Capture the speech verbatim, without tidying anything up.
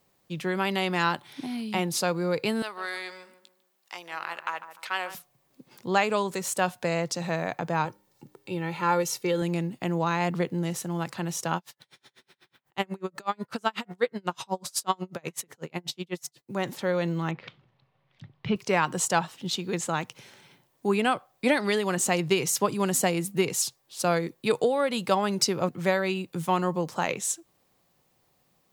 you drew my name out. Hey. And so we were in the room, and, you know, I'd, I'd kind of laid all this stuff bare to her about, you know, how I was feeling and, and why I'd written this and all that kind of stuff. And we were going, because I had written the whole song basically, and she just went through and like picked out the stuff, and she was like, well, you're not, you don't really want to say this. What you want to say is this. So you're already going to a very vulnerable place.